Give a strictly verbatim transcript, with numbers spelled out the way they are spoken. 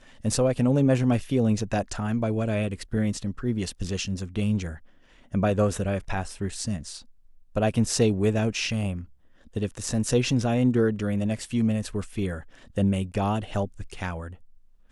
and so I can only measure my feelings at that time by what I had experienced in previous positions of danger, and by those that I have passed through since. But I can say without shame that if the sensations I endured during the next few minutes were fear, then may God help the coward.